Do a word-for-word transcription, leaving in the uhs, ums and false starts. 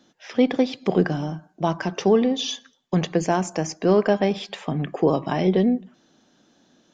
Friedrich Brügger war katholisch und besaß das Bürgerrecht von Churwalden.